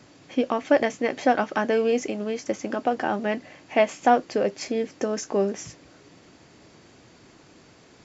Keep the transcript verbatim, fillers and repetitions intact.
he offered A snapshot of other ways in which the Singapore Government has sought to achieve those goals